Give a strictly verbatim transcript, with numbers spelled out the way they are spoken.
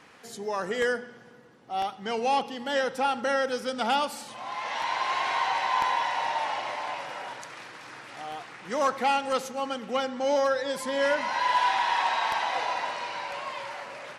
Who are here. Uh, Milwaukee Mayor Tom Barrett is in the house. Uh, your Congresswoman Gwen Moore is here.